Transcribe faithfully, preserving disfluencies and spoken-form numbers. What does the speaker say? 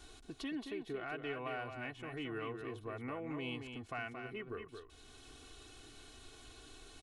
The tendency to idealize national heroes is by no means confined to the Hebrews.